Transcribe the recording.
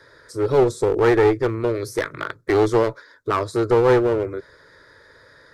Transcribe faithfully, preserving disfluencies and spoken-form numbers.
之后所谓的一个梦想嘛。比如说老师都会问我们